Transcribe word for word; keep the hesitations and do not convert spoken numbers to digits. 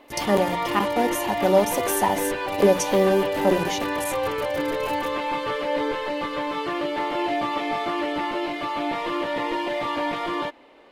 tenor, Catholics have the most success in attaining promotions.